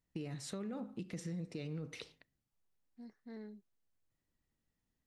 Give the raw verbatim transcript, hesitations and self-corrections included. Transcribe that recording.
sentía solo y que se sentía inútil. Ujú.